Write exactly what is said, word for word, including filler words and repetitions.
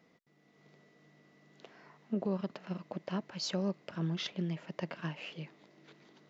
город воркута поселок промышленной фотографии